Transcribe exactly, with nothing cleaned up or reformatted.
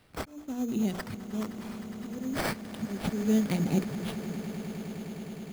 So far we have explored skills, children and education.